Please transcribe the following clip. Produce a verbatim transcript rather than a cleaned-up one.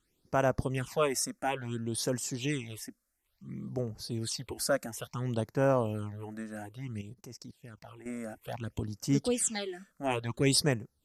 pas la première fois et c'est pas le, le seul sujet. Et c'est, bon, c'est aussi pour ça qu'un certain nombre d'acteurs euh, l'ont déjà dit, mais qu'est-ce qu'il fait à parler, à faire de la politique ? De quoi il se mêle ? Voilà, de quoi il se mêle.